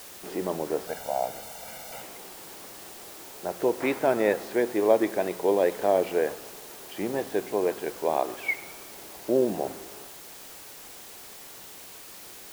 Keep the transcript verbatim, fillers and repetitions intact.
imamo da se hvalimo. Na to pitanje sveti vladika Nikolaj kaže, čime se čoveče hvališ? Umom.